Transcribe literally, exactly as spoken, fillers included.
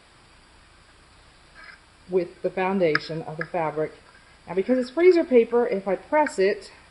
with the foundation of the fabric. Now because it's freezer paper, if I press it,